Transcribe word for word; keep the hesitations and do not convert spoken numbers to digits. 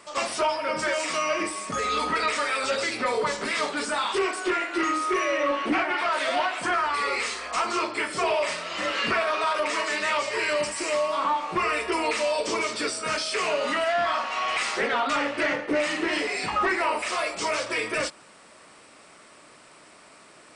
I'm starting to feel nice. They looping around, let me go and peel, cause I just can't keep still. Everybody, one time, I'm looking for. Met a lot of women out there on tour. Running through them all, but I'm just not sure. Yeah, and I like that, baby. We gon' fight, but I think that's